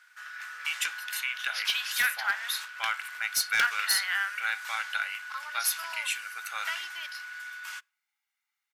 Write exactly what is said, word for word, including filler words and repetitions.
Each of the three diagrams forms part of Max Weber's okay, um, tripartite classification of authority. David.